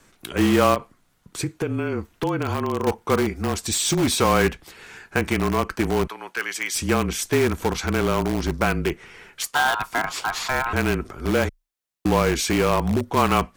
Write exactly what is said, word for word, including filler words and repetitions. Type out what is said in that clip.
Ja sitten toinen Hanoi-rokkari, Nasty Suicide, hänkin on aktivoitunut, eli siis Jan Stenfors, hänellä on uusi bändi Stenfors, hänen lähilaisia mukana.